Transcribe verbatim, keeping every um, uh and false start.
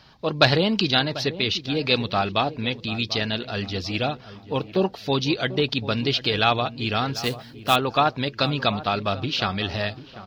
और बहरीन की जानिब से पेश किए गए मुतालबात में टीवी चैनल अल जजीरा और तुर्क फौजी अड्डे की बंदिश के अलावा ईरान से ताल्लुकात में कमी का मुतालबा भी शामिल है।